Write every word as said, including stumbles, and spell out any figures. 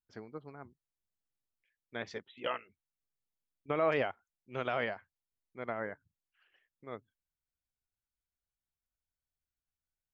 El segundo es una, una excepción. No la veía, no la veía, no la veía. No,